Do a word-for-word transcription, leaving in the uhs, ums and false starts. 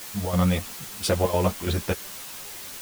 vuonna, niin se voi olla kyllä sitten